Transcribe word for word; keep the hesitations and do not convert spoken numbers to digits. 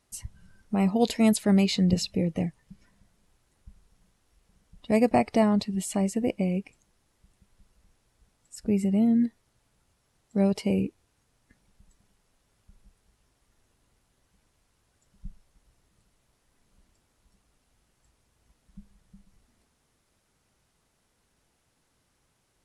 My whole transformation disappeared there. Drag it back down to the size of the egg. Squeeze it in. Rotate.